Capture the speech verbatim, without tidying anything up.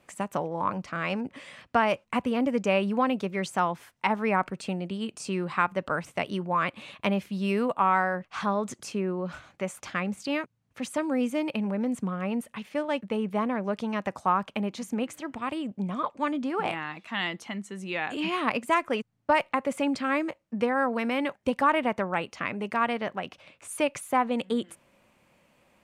because that's a long time. But at the end of the day, you want to give yourself every opportunity to have the birth that you want. And if you are held to this timestamp, for some reason in women's minds, I feel like they then are looking at the clock and it just makes their body not want to do it. Yeah, it kind of tenses you up. Yeah, exactly. But at the same time, there are women, they got it at the right time. They got it at like six, seven, eight.